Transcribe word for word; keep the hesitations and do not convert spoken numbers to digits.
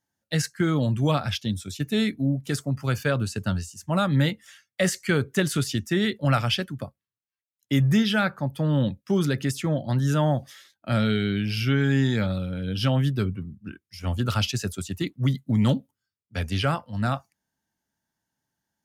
est-ce qu'on doit acheter une société ou qu'est-ce qu'on pourrait faire de cet investissement-là, mais est-ce que telle société, on la rachète ou pas ? Et déjà, quand on pose la question en disant euh, j'ai, euh, j'ai, envie de, de, j'ai envie de racheter cette société, oui ou non, bah déjà, on a